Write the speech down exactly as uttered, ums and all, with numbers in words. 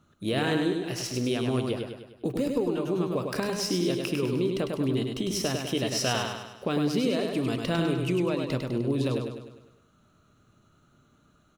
yaani asilimia moja. Upepo unavuma kwa kasi ya kilomita kumi na tisa kila saa. Kuanzia Jumatano jua litapunguza